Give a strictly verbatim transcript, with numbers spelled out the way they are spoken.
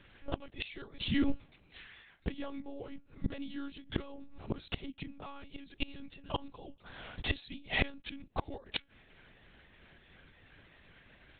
I'd like to share with you. A young boy, many years ago, was taken by his aunt and uncle to see Hampton Court.